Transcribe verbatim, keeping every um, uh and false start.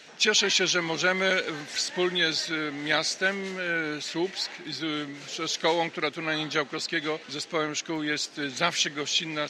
Cieszę się, że możemy wspólnie z miastem Słupsk, z szkołą, która tu na imię Działkowskiego, zespołem szkół jest zawsze gościnna